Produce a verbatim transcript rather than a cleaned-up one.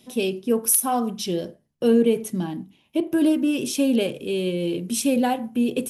erkek, yok savcı, öğretmen. Hep böyle bir şeyle e, bir şeyler bir